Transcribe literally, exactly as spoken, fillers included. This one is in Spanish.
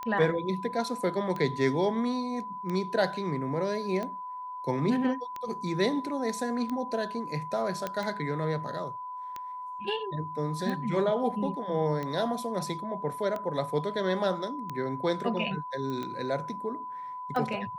Pero Claro. en este caso fue como que llegó mi, mi tracking, mi número de guía, con mis Ujú. productos y dentro de ese mismo tracking estaba esa caja que yo no había pagado. Entonces yo la Ay, busco sí. como en Amazon, así como por fuera, por la foto que me mandan, yo encuentro Ok, como el, el- el artículo y ok.